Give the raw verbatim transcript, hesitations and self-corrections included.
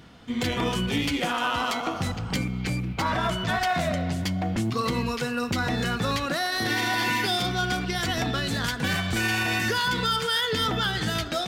Melodía para usted. Como ven los bailadores, todos lo quieren bailar. Como ven los bailadores.